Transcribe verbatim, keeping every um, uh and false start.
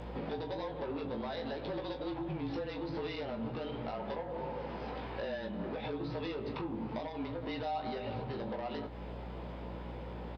qodobbada u kala badnaayeen laakiin labada qodob ugu miisaanay ugu sameeyaan bukan arbaro ee waxa ugu sameeyay ku anoo mihnadayda iyo xirfadayda qoraalid